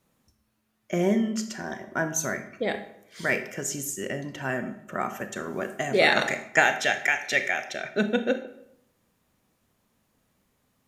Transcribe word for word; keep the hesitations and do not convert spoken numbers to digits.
End time. I'm sorry. Yeah. Right, because he's the end time prophet or whatever. Yeah. Okay, gotcha, gotcha, gotcha.